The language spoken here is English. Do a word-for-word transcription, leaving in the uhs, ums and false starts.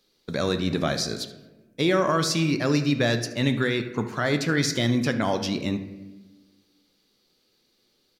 of L E D devices. A R R C L E D beds integrate proprietary scanning technology in